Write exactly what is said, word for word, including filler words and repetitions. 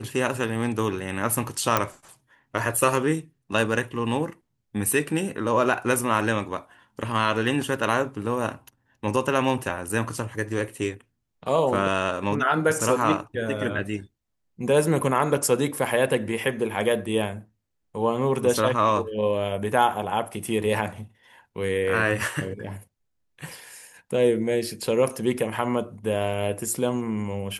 فيها اصلا اليومين دول، يعني اصلا كنتش اعرف. واحد صاحبي الله يبارك له نور مسكني اللي هو لا لازم اعلمك بقى. راح معلمني شويه العاب اللي هو الموضوع طلع ممتع، زي ما كنتش اعرف الحاجات دي بقى كتير. اه، يكون فموضوع عندك صديق. بصراحه تفتكر القديم. انت لازم يكون عندك صديق في حياتك بيحب الحاجات دي يعني. هو نور ده بصراحه شكله اه. بتاع ألعاب كتير يعني. و اي. يعني. طيب ماشي، اتشرفت بيك يا محمد، آه، تسلم.